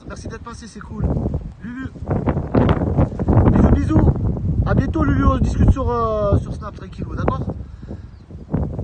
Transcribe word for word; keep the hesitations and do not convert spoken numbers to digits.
Merci d'être passé, c'est cool. Lulu. Bisous, bisous. À bientôt, Lulu. On discute sur, euh, sur Snap, tranquillou, d'accord?